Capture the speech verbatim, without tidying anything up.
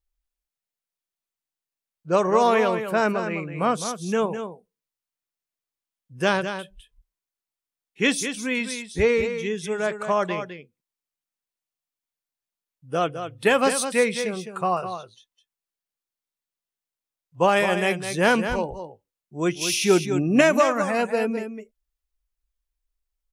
The royal family must know that history's page is recording the devastation caused by an example which should never have